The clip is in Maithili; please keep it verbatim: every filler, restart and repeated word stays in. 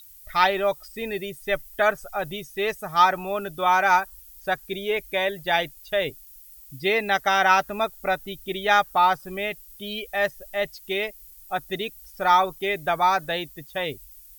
थाइरोक्सिन रिसेप्टर्स अधिशेष हार्मोन द्वारा सक्रिय कयल जाइत छै, जे नकारात्मक प्रतिक्रिया पाशमे टीएसएच के अतिरिक्त स्राव के दबा दैत छै।